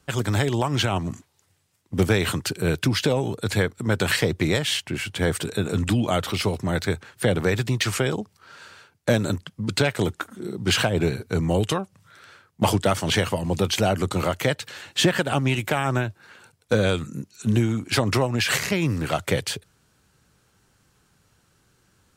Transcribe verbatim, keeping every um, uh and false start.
eigenlijk een heel langzaam bewegend uh, toestel. Het heeft, met een G P S, dus het heeft een, een doel uitgezocht, maar het, uh, verder weet het niet zoveel. En een betrekkelijk uh, bescheiden uh, motor. Maar goed, daarvan zeggen we allemaal, dat is duidelijk een raket. Zeggen de Amerikanen uh, nu, zo'n drone is geen raket.